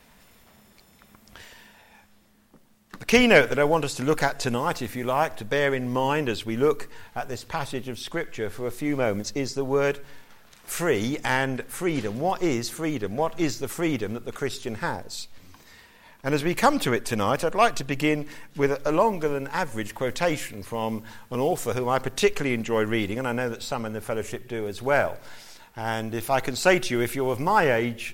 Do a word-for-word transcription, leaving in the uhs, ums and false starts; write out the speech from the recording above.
The keynote that I want us to look at tonight, if you like, to bear in mind as we look at this passage of Scripture for a few moments, is the word free and freedom. What is freedom? What is the freedom that the Christian has? And as we come to it tonight, I'd like to begin with a longer than average quotation from an author whom I particularly enjoy reading, and I know that some in the fellowship do as well. And if I can say to you, if you're of my age,